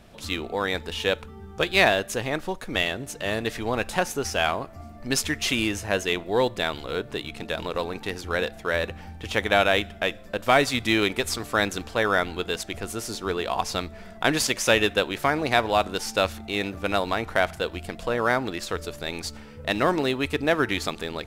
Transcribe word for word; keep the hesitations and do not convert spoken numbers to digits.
helps you orient the ship. But yeah, it's a handful of commands, and if you want to test this out, Mister Cheese has a world download that you can download. I'll link to his Reddit thread to check it out. I, I advise you do and get some friends and play around with this because this is really awesome. I'm just excited that we finally have a lot of this stuff in vanilla Minecraft that we can play around with these sorts of things, and normally we could never do something like